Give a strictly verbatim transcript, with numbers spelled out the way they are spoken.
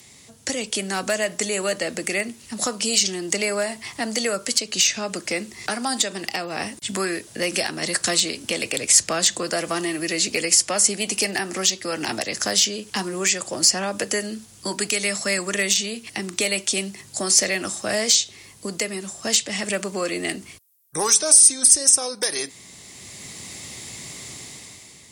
بركنا برا دليوة دا بقرن هم خب جيجلن دليوة هم دليوة بتشكي شابكن أرمانجا من أوا جبو دقة أمريكا جي جالي جالك سباش قو داروانن ويرجي جالك سباس يفيد كن أم روجي كورن أمريكا جي أم روجي قنصرة بدن وبجالي خوي ورجي أم جالكين قنصرين خوش ودمين خوش بهبرة ببورينن روجدا سی و سه سال برید